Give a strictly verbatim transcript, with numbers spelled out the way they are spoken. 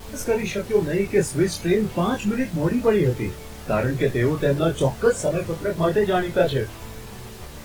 કરી શક્યો નહીં કે સ્વિસ ટ્રેન પાંચ મિનિટ મોડી પડી હતી, કારણ કે તેઓ તેમના ચોક્કસ સમયપત્રક માટે જાણીતા છે.